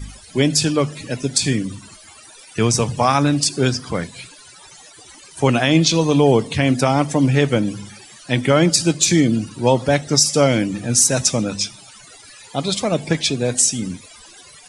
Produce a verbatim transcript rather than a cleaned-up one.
went to look at the tomb, there was a violent earthquake. For an angel of the Lord came down from heaven, and going to the tomb, rolled back the stone and sat on it. I'm just trying to picture that scene.